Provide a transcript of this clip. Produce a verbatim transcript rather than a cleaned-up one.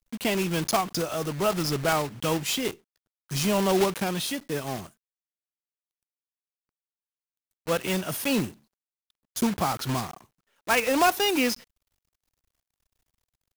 You can't even talk to other brothers about dope shit because you don't know what kind of shit they're on. But in Afeni, Tupac's mom. Like, and my thing is,